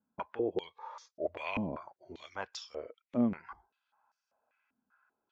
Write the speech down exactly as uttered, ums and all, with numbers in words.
par rapport au bas, on va mettre un